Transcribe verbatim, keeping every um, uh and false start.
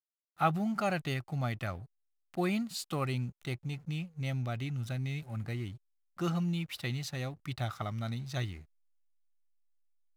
आबुं karate कुमाइटआव, point स्क'रिं टेकनिकनि नेमबादि नुजानायनि अनगायै गोहोमनि फिथायनि सायाव बिथा खालामनानै जायो।